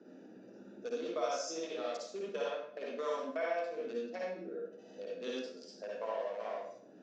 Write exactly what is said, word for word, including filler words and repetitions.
The Levi synagogue stood up, had grown faster than tender, and business had fallen off.